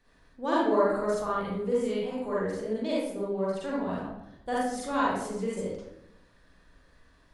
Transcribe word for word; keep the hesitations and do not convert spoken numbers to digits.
One war correspondent who visited headquarters in the midst of the war's turmoil thus describes his visit.